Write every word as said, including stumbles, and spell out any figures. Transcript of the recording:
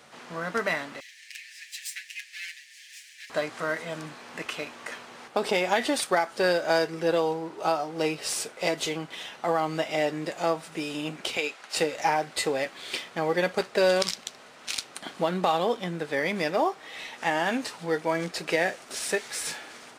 rubber band. Diaper in the cake. Okay, I just wrapped a, a little uh, lace edging around the end of the cake to add to it. Now we're going to put the one bottle in the very middle, and we're going to get six